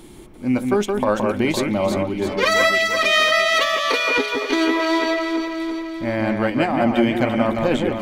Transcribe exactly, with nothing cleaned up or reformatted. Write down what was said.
In the first part, in the basic melody, we did and right now I'm doing kind of an arpeggio.